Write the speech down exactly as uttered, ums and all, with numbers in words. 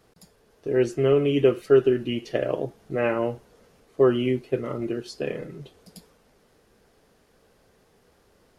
There is no need of further detail, now, for you can understand.